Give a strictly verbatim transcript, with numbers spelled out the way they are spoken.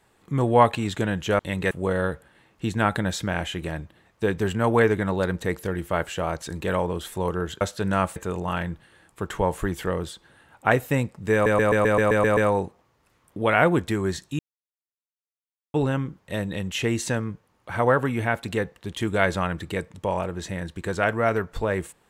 Milwaukee is going to adjust and get where he's not going to smash again. There's no way they're going to let him take thirty-five shots and get all those floaters just enough to the line for twelve free throws. I think they'll, they'll, they'll, they'll, they'll what I would do is double him and, and chase him. However, you have to get the two guys on him to get the ball out of his hands, because I'd rather play